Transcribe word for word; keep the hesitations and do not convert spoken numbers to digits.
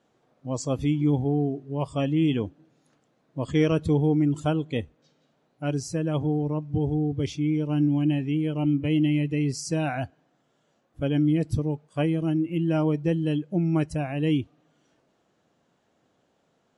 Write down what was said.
وصفيه وخليله وخيرته من خلقه، أرسله ربه بشيرا ونذيرا بين يدي الساعة، فلم يترك خيرا إلا ودل الأمة عليه،